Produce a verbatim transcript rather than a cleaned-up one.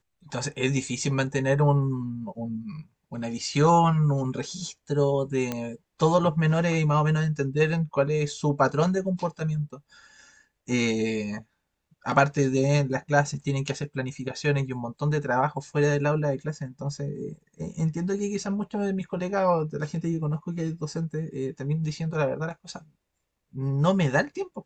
Entonces es difícil mantener un, un- una visión, un registro de todos los menores y más o menos entender en cuál es su patrón de comportamiento. Eh, Aparte de las clases, tienen que hacer planificaciones y un montón de trabajo fuera del aula de clase. Entonces, eh, entiendo que quizás muchos de mis colegas o de la gente que conozco que es docente eh, terminen diciendo la verdad las cosas. No me da el tiempo.